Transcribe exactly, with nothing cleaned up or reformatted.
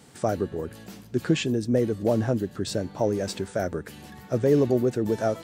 Fiberboard. The cushion is made of one hundred percent polyester fabric. Available with or without